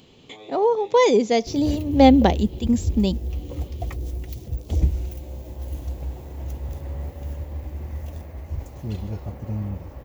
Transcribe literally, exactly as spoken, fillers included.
Oh, what is actually meant by eating snake?